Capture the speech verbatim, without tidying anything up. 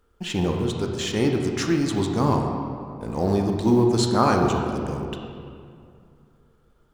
She noticed that the shade of the trees was gone, and only the blue of the sky was over the boat.